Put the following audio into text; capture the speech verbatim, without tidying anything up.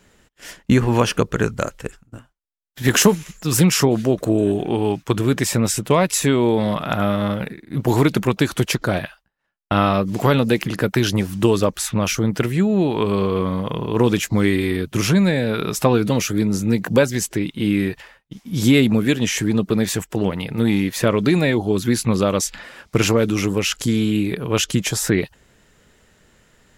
його важко передати. Якщо з іншого боку подивитися на ситуацію і поговорити про тих, хто чекає. Буквально декілька тижнів до запису нашого інтерв'ю родич моєї дружини стало відомо, що він зник безвісти, і є ймовірність, що він опинився в полоні. Ну і вся родина його, звісно, зараз переживає дуже важкі, важкі часи.